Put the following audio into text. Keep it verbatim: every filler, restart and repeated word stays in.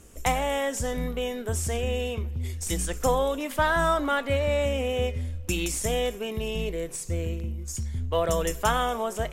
Hasn't been the same since the cold you found my day. We said we needed space, but all we found was the